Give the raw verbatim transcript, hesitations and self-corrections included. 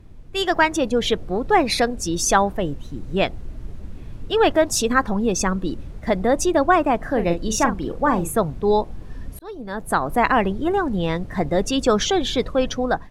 第一个关键就是不断升级消费体验，因为跟其他同业相比，肯德基的外带客人一向比外送多，所以呢，早在二零一六年，肯德基就顺势推出了